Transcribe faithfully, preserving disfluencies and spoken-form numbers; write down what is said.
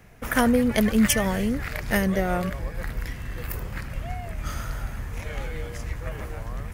Coming and enjoying, and uh,